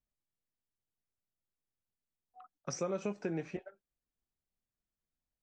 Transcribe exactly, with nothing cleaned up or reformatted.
اصل انا شفت ان في